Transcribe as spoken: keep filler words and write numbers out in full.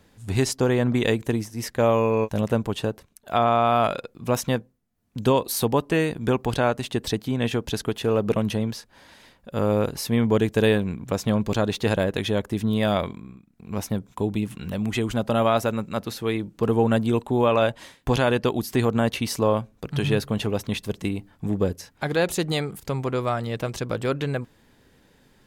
v historii N B A, který získal tenhle ten počet. A vlastně do soboty byl pořád ještě třetí, než ho přeskočil LeBron James uh, svými body, které vlastně on pořád ještě hraje, takže je aktivní a vlastně Kobe nemůže už na to navázat, na, na tu svoji bodovou nadílku, ale pořád je to úctyhodné číslo, protože mm-hmm. skončil vlastně čtvrtý vůbec. A kdo je před ním v tom bodování? Je tam třeba Jordan nebo